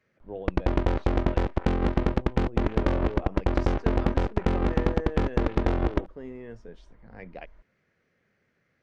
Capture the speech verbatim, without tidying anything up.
rolling bench. I'm like, oh, you know, I'm like, just, I'm just gonna come in and do a little cleaning. So she's like, I got.